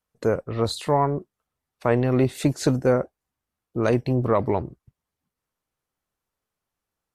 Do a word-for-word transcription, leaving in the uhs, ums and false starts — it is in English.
the restaurant finally fixed the lighting problem.